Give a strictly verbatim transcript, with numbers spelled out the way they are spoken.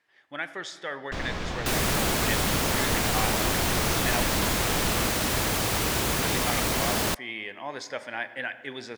When I first started working at this restaurant, it was really hot, and I was philosophy and all this stuff, and I and I, it was a